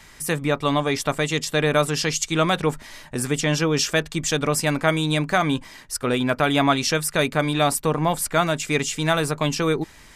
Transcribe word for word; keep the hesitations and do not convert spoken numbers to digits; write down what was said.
W biatlonowej sztafecie cztery razy sześć kilometrów zwyciężyły Szwedki przed Rosjankami i Niemkami. Z kolei Natalia Maliszewska i Kamila Stormowska na ćwierćfinale zakończyły